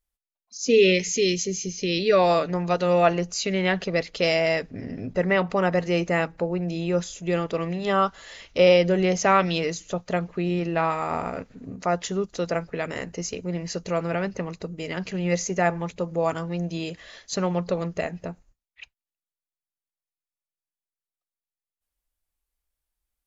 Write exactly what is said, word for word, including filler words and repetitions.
Sì, sì, sì, sì, sì, io non vado a lezione neanche perché mh, per me è un po' una perdita di tempo, quindi io studio in autonomia e do gli esami, e sto tranquilla, faccio tutto tranquillamente, sì, quindi mi sto trovando veramente molto bene, anche l'università è molto buona, quindi sono molto contenta.